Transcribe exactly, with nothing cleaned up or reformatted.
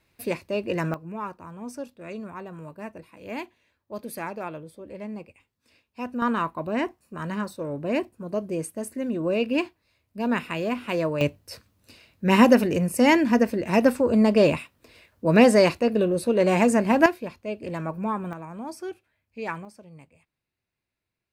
يحتاج إلى مجموعة عناصر تعينه على مواجهة الحياة وتساعده على الوصول إلى النجاح. هات معنى عقبات معناها صعوبات، مضاد يستسلم يواجه، جمع حياة حيوات. ما هدف الإنسان؟ هدف هدفه النجاح. وماذا يحتاج للوصول إلى هذا الهدف؟ يحتاج إلى مجموعة من العناصر هي عناصر النجاح.